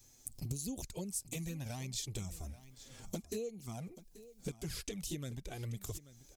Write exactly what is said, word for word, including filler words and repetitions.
besucht uns in den rheinischen Dörfern. Und irgendwann wird bestimmt jemand mit einem Mikrofon